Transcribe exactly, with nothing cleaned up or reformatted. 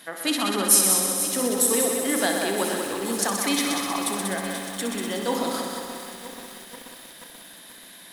非常热情，就是所有日本给我的旅游印象非常好，就是就是人都很好。